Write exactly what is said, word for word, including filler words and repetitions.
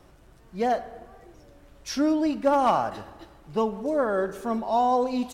Yet, truly God, the Word from all eternity,